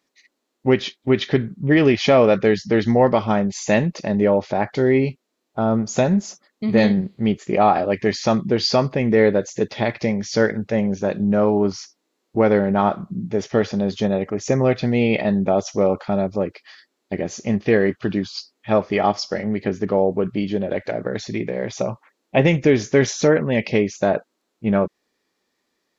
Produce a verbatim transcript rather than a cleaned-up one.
which which could really show that there's there's more behind scent and the olfactory um, sense Mm-hmm. than meets the eye. Like there's some there's something there that's detecting certain things that knows whether or not this person is genetically similar to me, and thus will kind of like, I guess in theory, produce healthy offspring because the goal would be genetic diversity there. So I think there's there's certainly a case that, you know,